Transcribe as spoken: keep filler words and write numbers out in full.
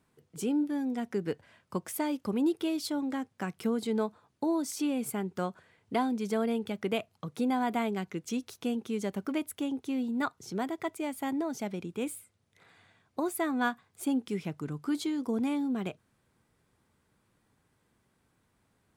人文学部国際コミュニケーション学科教授の王志英さんと、ラウンジ常連客で沖縄大学地域研究所特別研究員の島田克也さんのおしゃべりです。王さんはせんきゅうひゃくろくじゅうごねん生まれ、